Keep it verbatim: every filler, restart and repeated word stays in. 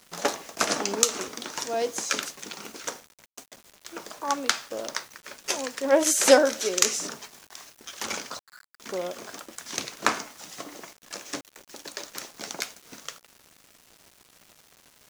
我要吃comic book. Oh, there's a circus book.